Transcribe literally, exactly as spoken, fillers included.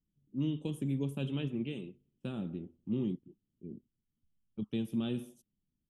Não consegui gostar de mais ninguém, sabe? Muito. Eu, eu penso mais.